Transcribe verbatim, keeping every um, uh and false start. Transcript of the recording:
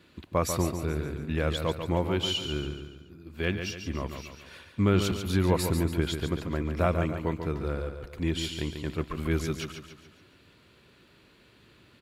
Passam uh, milhares de automóveis uh, velhos e novos. Mas reduzir o orçamento a este tema também, dada em conta da pequenez em que entra por vezes a discussão.